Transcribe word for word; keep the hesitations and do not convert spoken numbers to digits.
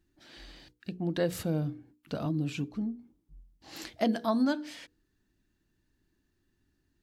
Ik moet even de ander zoeken. En de ander...